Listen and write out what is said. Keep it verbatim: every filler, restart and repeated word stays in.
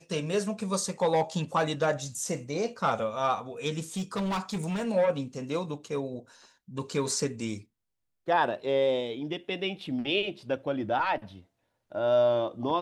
tem, mesmo que você coloque em qualidade de C D, cara, a- ele fica um arquivo menor, entendeu? Do que o, do que o C D. Cara, é, independentemente da qualidade, ah, nós